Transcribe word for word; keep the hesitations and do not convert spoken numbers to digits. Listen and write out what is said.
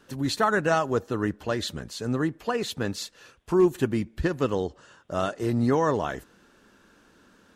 We started out with the replacements, and the replacements proved to be pivotal uh, in your life.